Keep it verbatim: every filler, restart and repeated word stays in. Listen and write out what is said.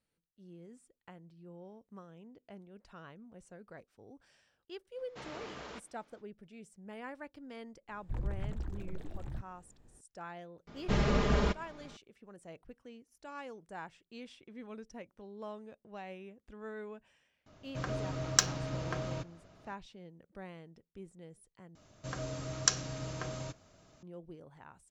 ears and your mind and your time. We're so grateful. If you enjoy the stuff that we produce, may I recommend our brand new podcast, Style-ish. Stylish, if you want to say it quickly. Style-ish, if you want to take the long way through. It is our podcast for fashion, brand, business, and your wheelhouse.